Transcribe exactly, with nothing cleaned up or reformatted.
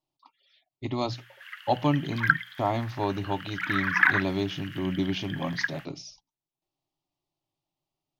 It was opened in time for the hockey team's elevation to Division One status.